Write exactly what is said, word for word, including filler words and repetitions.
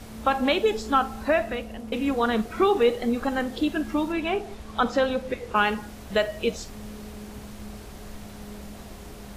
But maybe it's not perfect, and maybe you want to improve it, and you can then keep improving it until you find that it's